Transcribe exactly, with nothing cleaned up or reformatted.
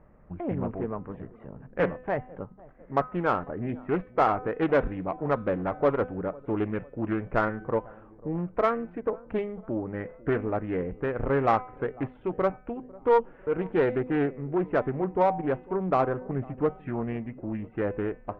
Ultima, in ultima posizione. Eh, perfetto. Mattinata, inizio estate ed arriva una bella quadratura Sole-Mercurio in Cancro. Un transito che impone per l'Ariete relax e soprattutto richiede che voi siate molto abili a sfrondare alcune situazioni di cui siete